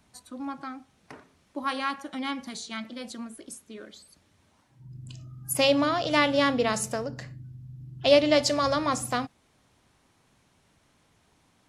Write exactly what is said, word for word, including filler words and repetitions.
tutulmadan bu hayatı önem taşıyan ilacımızı istiyoruz. S M A ilerleyen bir hastalık. Eğer ilacımı alamazsam